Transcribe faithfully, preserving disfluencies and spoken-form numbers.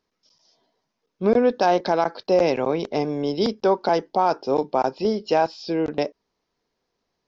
Multaj karakteroj en Milito kaj Paco baziĝas sur reaj personoj.